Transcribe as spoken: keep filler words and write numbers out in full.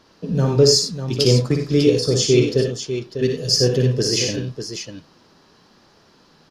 Numbers became quickly associated with a certain position.